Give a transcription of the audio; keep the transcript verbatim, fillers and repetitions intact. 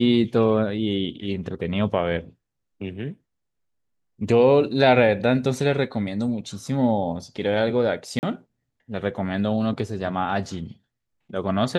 y, y entretenido para ver. Ujú. Yo, la verdad, entonces les recomiendo muchísimo, si quiere ver algo de acción, les recomiendo uno que se llama Agile. ¿Lo conoce?